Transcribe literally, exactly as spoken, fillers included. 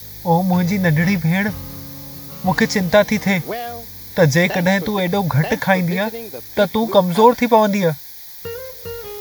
ओ मुंहिंजी नंढड़ी भेण, मूंखे चिंता थी थिए त जेकॾहिं तूं एॾो घटि खाईंदीअ त तूं कमज़ोर थी पवंदीअ।